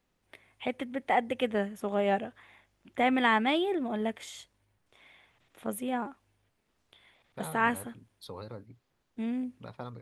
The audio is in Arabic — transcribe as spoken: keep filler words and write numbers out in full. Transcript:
حتة بنت قد كده صغيرة، بتعمل عمايل مقولكش، فظيعة. بس فعلا ده عسل. صغيرة دي. مم. لا فعلا